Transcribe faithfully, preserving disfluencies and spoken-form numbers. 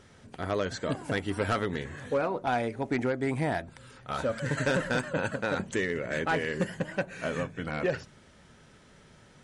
Uh, hello, Scott. Thank you for having me. Well, I hope you enjoy being had. Uh, so. I do, I do. I, I love being had. Yes.